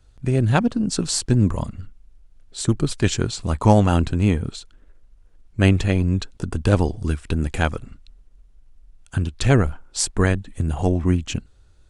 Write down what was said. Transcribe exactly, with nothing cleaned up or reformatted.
The inhabitants of Spinbronn, superstitious like all mountaineers, maintained that the devil lived in the cavern, and a terror spread in the whole region.